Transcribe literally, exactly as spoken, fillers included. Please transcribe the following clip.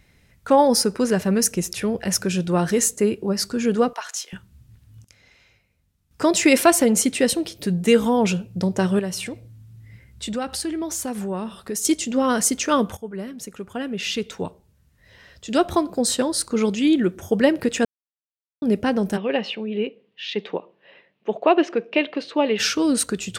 Quand on se pose la fameuse question « est-ce que je dois rester ou est-ce que je dois partir ?» Quand tu es face à une situation qui te dérange dans ta relation, tu dois absolument savoir que si tu, dois, si tu as un problème, c'est que le problème est chez toi. Tu dois prendre conscience qu'aujourd'hui, le problème que tu as n'est pas dans ta relation, il est chez toi. Pourquoi ? Parce que quelles que soient les choses que tu